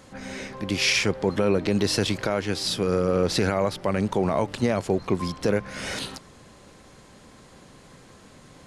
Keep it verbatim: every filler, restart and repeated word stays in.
Když podle legendy se říká, že si hrála s panenkou na okně a foukl vítr,